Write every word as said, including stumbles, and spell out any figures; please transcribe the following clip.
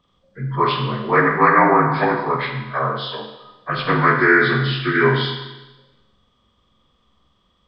in person. Like right, right now we're in color correction in Paris, so I spend my days in studios